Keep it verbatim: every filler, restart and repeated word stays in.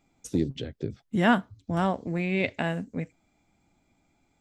the objective. Yeah. Well, we uh we